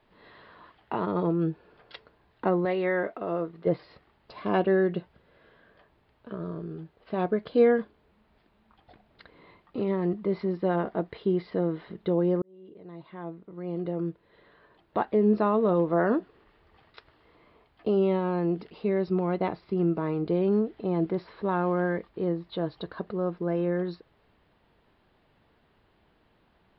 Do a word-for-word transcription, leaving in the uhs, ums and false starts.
um, a layer of this tattered um, fabric here. And this is a, a piece of doily, and I have random buttons all over. And here's more of that seam binding, and this flower is just a couple of layers